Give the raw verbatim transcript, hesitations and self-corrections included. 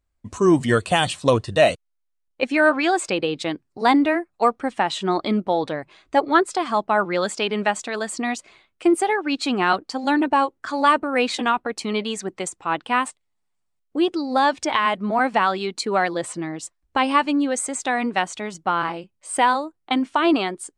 Improve your cash flow today. If you're a real estate agent, lender, or professional in Boulder that wants to help our real estate investor listeners, consider reaching out to learn about collaboration opportunities with this podcast. We'd love to add more value to our listeners by having you assist our investors buy, sell, and finance